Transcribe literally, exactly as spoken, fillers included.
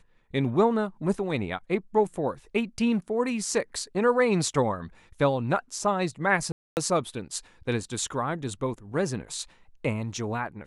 In Wilna, Lithuania, April fourth, eighteen forty-six, in a rainstorm, fell a nut-sized mass of a substance that is described as both resinous and gelatinous.